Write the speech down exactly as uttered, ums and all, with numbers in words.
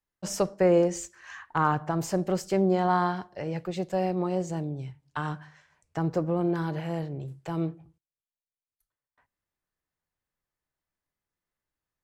časopis a tam jsem prostě měla, jakože to je moje země. A tam to bylo nádherný. Tam